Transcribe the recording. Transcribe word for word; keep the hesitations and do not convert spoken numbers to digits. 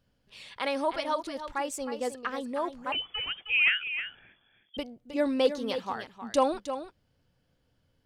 And I hope and it helps you with pricing, because, because I know price, but, but you're making, you're making it, hard. it hard. Don't, don't